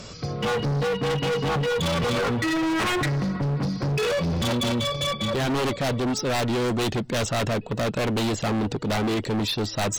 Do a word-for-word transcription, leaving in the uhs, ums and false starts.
የአሜሪካ ድምጽ ራዲዮ በኢትዮጵያ ሰዓት አቆጣጠር በየሳምንቱ ቅዳሜ ከምሽቱ ሶስት ሰዓት